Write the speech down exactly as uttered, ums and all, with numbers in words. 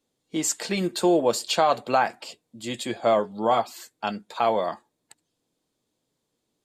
His clean toe was charred black due to her wrath and power.